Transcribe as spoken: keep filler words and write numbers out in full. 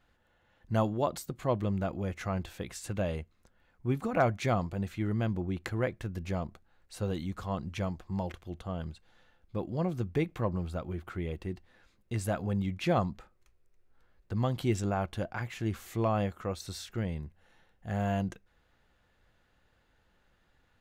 Now, what's the problem that we're trying to fix today? We've got our jump, and if you remember, we corrected the jump so that you can't jump multiple times. But one of the big problems that we've created is that when you jump, the monkey is allowed to actually fly across the screen. And